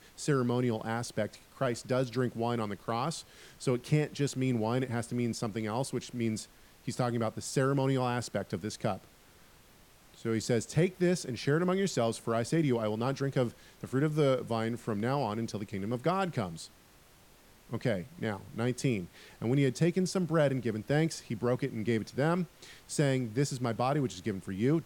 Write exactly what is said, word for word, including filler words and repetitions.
ceremonial aspect. Christ does drink wine on the cross, so it can't just mean wine. It has to mean something else, which means he's talking about the ceremonial aspect of this cup. So he says, take this and share it among yourselves, for I say to you, I will not drink of the fruit of the vine from now on until the kingdom of God comes. Okay, now, nineteen. And when he had taken some bread and given thanks, he broke it and gave it to them, saying, this is my body, which is given for you.